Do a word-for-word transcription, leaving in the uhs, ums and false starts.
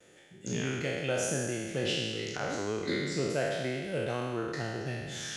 you get less than the inflation rate. Absolutely. So it's actually a downward kind of thing.